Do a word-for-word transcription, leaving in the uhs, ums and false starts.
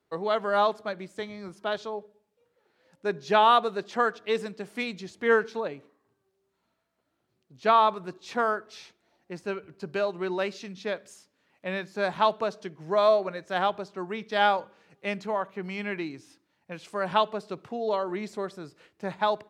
or whoever else might be singing the special. The job of the church isn't to feed you spiritually. The job of the church is to, to build relationships, and it's to help us to grow, and it's to help us to reach out into our communities. And it's for help us to pool our resources to help